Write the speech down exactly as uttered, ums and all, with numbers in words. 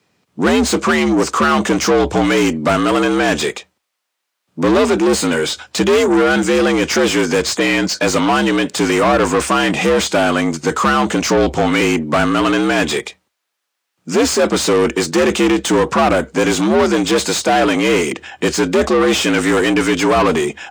Reign Supreme with Crown Control Pomade by Melanin Magic. Beloved listeners, today we're unveiling a treasure that stands as a monument to the art of refined hairstyling, the Crown Control Pomade by Melanin Magic. This episode is dedicated to a product that is more than just a styling aid. It's a declaration of your individuality,